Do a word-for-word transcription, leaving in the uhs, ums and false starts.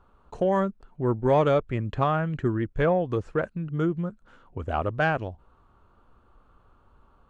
Corinth were brought up in time to repel the threatened movement without a battle.